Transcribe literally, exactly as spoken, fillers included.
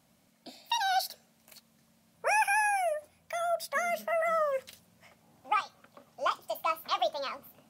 Finished! Woohoo! Gold stars for all! Right, let's discuss everything else.